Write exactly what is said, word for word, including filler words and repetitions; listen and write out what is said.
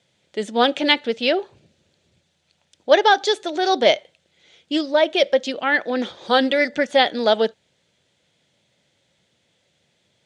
Does one connect with you? What about just a little bit? You like it, but you aren't one hundred percent in love with